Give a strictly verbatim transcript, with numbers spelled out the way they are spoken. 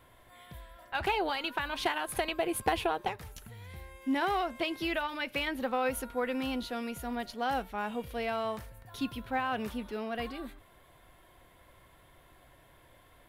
Okay, well, any final shout outs to anybody special out there? No, thank you to all my fans that have always supported me and shown me so much love. Uh, hopefully I'll keep you proud and keep doing what I do.